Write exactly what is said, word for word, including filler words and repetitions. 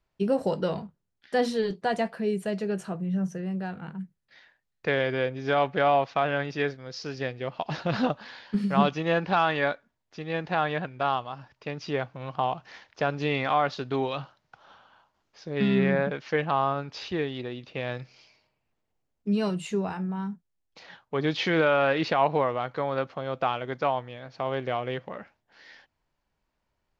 一个活动，但是大家可以在这个草坪上随便干嘛。对对，你只要不要发生一些什么事件就好。然后今天太阳也，今天太阳也很大嘛，天气也很好，将近二十度，所以嗯，非常惬意的一天。你有去玩吗？我就去了一小会儿吧，跟我的朋友打了个照面，稍微聊了一会儿。